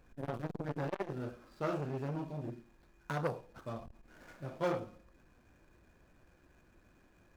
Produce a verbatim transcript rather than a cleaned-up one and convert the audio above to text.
Et alors, je vais me mettre à l'aise, ça, je ne l'ai jamais entendu. Ah bon? Enfin, la preuve.